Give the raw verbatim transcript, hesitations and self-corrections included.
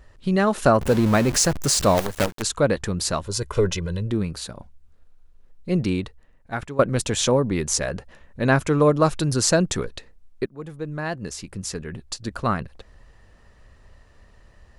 He now felt that he might accept the stall without discredit to himself as a clergyman in doing so. Indeed, after what Mister Sorby had said, and after Lord Lufton's assent to it, it would have been madness, he considered, to decline it.